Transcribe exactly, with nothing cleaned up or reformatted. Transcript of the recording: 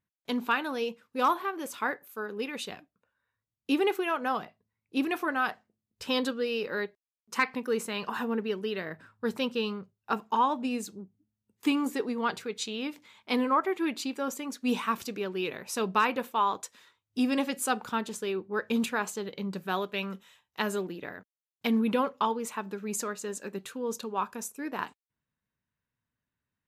And finally, we all have this heart for leadership, even if we don't know it, even if we're not tangibly or technically saying, oh, I want to be a leader. We're thinking of all these things that we want to achieve. And in order to achieve those things, we have to be a leader. So by default, even if it's subconsciously, we're interested in developing as a leader. And we don't always have the resources or the tools to walk us through that.